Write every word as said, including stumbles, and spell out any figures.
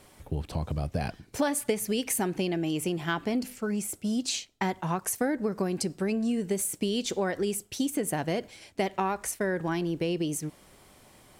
We'll talk about that. Plus, this week, something amazing happened. Free speech at Oxford. We're going to bring you the speech, or at least pieces of it, that Oxford Whiny Babies